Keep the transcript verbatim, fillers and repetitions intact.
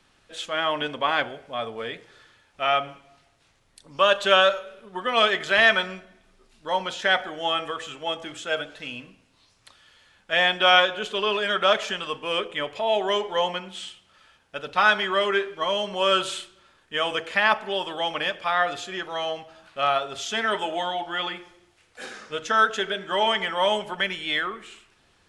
It's found in the Bible, by the way. Um, but uh, we're going to examine Romans chapter one, verses one through seventeen. And uh, just a little introduction to the book. You know, Paul wrote Romans. At the time he wrote it, Rome was, you know, the capital of the Roman Empire, the city of Rome, uh, the center of the world, really. The church had been growing in Rome for many years.